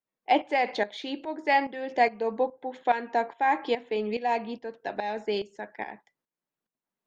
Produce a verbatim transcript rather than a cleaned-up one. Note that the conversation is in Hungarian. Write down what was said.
Egyszer csak sípok zendültek, dobok puffantak, fáklyafény világította be az éjszakát.